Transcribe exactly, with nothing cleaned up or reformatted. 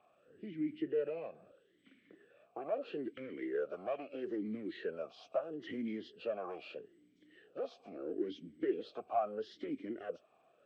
he's reached a dead end. We mentioned earlier the medieval notion of spontaneous generation. This view was based upon mistaken